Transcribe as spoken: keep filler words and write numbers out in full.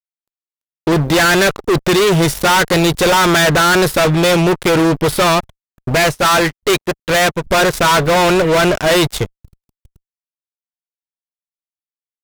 उद्यानक उत्तरी हिस्साक निचला मैदान सभमे मुख्य रूपसँ बैसाल्टिक ट्रैप पर सागौन वन अछि।